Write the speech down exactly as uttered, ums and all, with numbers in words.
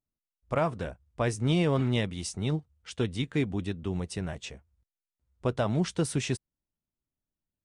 Правда, позднее он мне объяснил, что Дикой будет думать иначе. Потому что существует